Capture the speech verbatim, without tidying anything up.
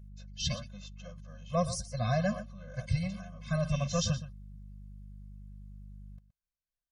شيء لفظ العالم. فاكرين حلقة ثمانية عشر